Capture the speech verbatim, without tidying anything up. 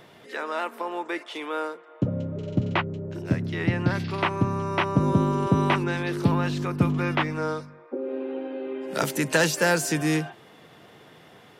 جمع حرفامو بکیمم انقدر گریه نکن، نمیخوام اشکاتو ببینم. رفتی تش ترسیدی